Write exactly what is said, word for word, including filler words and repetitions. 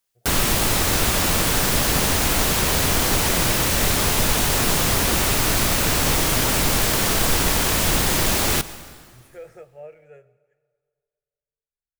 Harbiden.